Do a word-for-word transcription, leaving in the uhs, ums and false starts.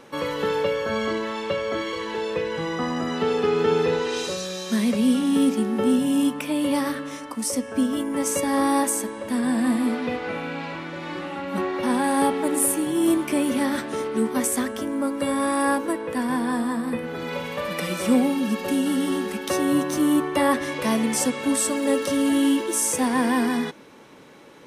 Maririnig kaya kung sabing nasasaktan? Mapapansin kaya luha sa'king mga mata? Gayong ngiti nakikita galing sa pusong nag-iisa.